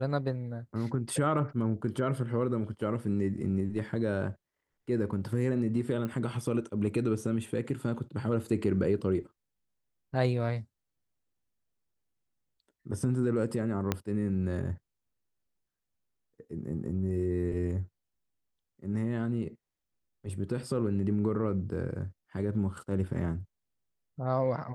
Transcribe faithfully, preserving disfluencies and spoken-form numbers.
انا بن انا ما كنتش اعرف ما كنتش اعرف الحوار ده، ما كنتش اعرف ان ان دي حاجه كده. كنت فاكر ان دي فعلا حاجه حصلت قبل كده، بس انا مش فاكر، فانا كنت بحاول افتكر باي طريقه. ايوه ايوه. بس انت دلوقتي يعني عرفتني ان ان ان ان, إن هي يعني مش بتحصل، وان دي مجرد آه، حاجات مختلفه يعني. اه